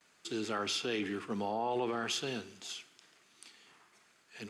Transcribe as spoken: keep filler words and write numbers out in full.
is our Savior from all of our sins. And